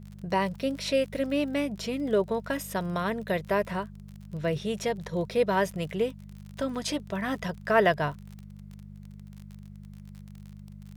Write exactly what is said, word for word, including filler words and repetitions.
Banking क्षेत्र में मैं जिन लोगों का सम्मान करता था, वही जब धोखेबाज निकले तो मुझे बड़ा धक्का लगा।